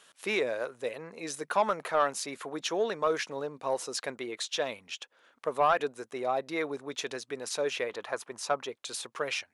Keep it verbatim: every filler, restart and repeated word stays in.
Fear, then, is the common currency for which all emotional impulses can be exchanged, provided that the idea with which it has been associated has been subject to suppression.